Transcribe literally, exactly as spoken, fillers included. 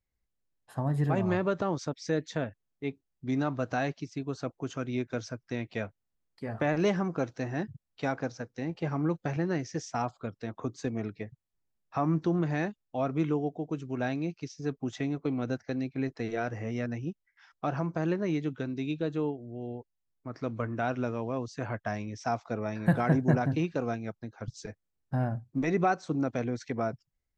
समझ रहे भाई हो मैं आप? बताऊं सबसे अच्छा है, एक बिना बताए किसी को सब कुछ, और ये कर सकते हैं क्या? क्या? पहले हम करते हैं, क्या कर सकते हैं कि हम लोग पहले ना इसे साफ करते हैं खुद से मिलके। हम तुम हैं, और भी लोगों को कुछ बुलाएंगे, किसी से पूछेंगे कोई मदद करने के लिए तैयार है या नहीं। और हम पहले ना ये जो गंदगी का जो वो मतलब भंडार लगा हुआ है उसे हटाएंगे, साफ करवाएंगे, गाड़ी बुला के ही करवाएंगे अपने खर्च से। हाँ। मेरी बात सुनना पहले, उसके बाद